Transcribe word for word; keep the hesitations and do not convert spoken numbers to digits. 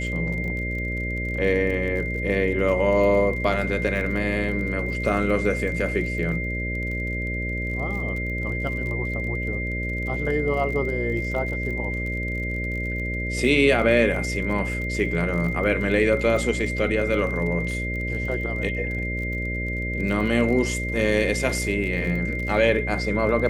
Eh, eh, y luego, para entretenerme, me gustan los de ciencia ficción. Ah, a mí también me gusta mucho. ¿Has leído algo de Isaac Asimov? Sí, a ver, Asimov, sí, claro. A ver, me he leído todas sus historias de los robots. Exactamente. Eh, no me gusta... Eh, es así. Eh. A ver, Asimov lo que